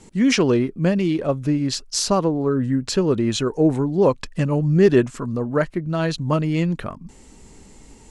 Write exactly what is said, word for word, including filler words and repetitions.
Usually, many of these subtler utilities are overlooked and omitted from the recognized money income.